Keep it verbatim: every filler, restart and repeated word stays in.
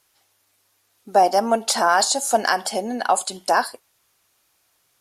Bei der Montage von Antennen auf dem Dach